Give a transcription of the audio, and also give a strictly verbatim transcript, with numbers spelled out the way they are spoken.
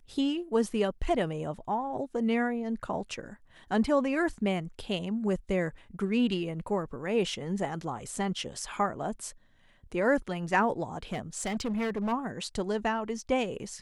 He was the epitome of all Venerian culture, until the Earthmen came with their greedy incorporations and licentious harlots. The Earthlings outlawed him, sent him here to Mars to live out his days.